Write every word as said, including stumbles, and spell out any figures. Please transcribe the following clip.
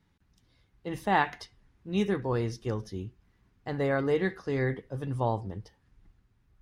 In fact, neither boy is guilty, and they are later cleared of involvement.